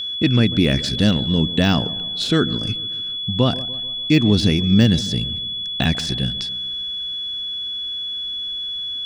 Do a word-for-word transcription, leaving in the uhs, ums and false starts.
It might be accidental, no doubt, certainly, but it was a menacing accident.